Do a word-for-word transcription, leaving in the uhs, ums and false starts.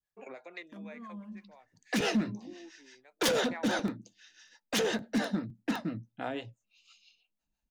là có nên nuôi hay không chứ còn khu thì nó cũng theo. Đây